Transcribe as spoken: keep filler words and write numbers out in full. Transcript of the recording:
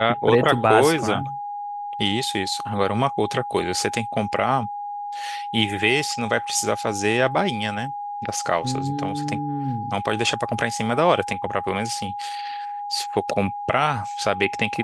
Ah, O outra preto básico, coisa, né? isso, isso. Agora, uma outra coisa, você tem que comprar e ver se não vai precisar fazer a bainha, né? Das calças. Então você tem, Hum. não pode deixar para comprar em cima da hora, tem que comprar pelo menos assim. Se for comprar, saber que tem que